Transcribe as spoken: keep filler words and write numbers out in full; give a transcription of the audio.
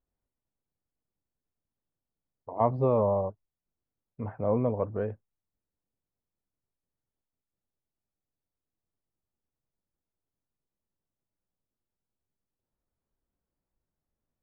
محافظة. ما احنا قلنا الغربية.